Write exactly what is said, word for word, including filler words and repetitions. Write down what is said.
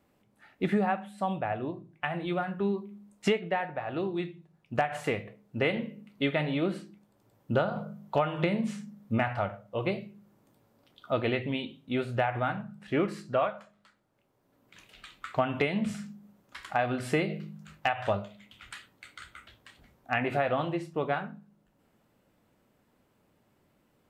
If you have some value and you want to check that value with that set, then you can use the contains method. Okay. Okay, let me use that one. Fruits dot contains, I will say apple, and if I run this program,